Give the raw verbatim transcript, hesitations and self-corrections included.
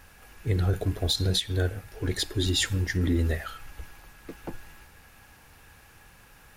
et une récompense nationale pour l'exposition du millénaire.